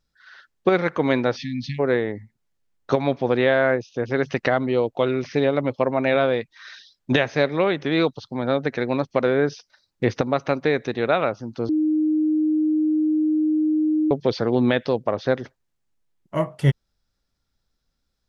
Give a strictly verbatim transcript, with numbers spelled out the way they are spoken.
pues recomendación sobre cómo podría este, hacer este cambio, cuál sería la mejor manera de, de hacerlo. Y te digo, pues comentándote que algunas paredes están bastante deterioradas, entonces, pues algún método para hacerlo. Ok,